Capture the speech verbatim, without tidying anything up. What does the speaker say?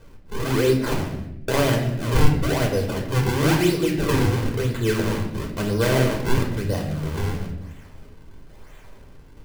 Drake and Kevin immediately proved Brinkman on the land for them.